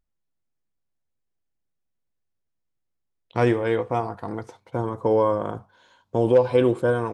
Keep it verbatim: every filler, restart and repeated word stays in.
ايوه ايوه فاهمك عامة، فاهمك. هو موضوع حلو فعلا.